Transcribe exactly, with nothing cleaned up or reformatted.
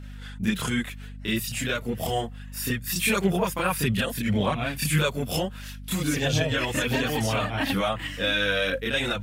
des trucs, et si tu la comprends, c'est, si tu la comprends pas, c'est pas grave, c'est bien, c'est du bon rap. Ouais. Si tu la comprends, tout devient génial dans ta vie à ce moment-là, tu vois. Euh, et là, il y en a